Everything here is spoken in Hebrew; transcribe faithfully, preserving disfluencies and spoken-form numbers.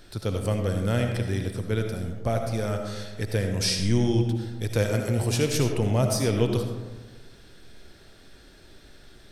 את הלבן בעיניים כדי לקבל את האמפתיה, את האנושיות, את ה... אני חושב שאוטומציה לא...